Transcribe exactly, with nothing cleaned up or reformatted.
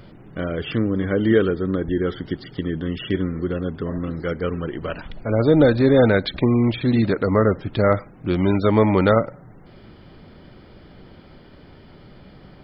shin wani hali alhazan Najeriya suke ciki ne don shirin gudanar da wannan gagarumar ibada? Alhazan Najeriya na cikin shiri da ɗamarar fita domin zaman muna